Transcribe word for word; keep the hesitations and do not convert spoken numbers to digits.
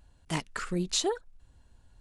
That creature?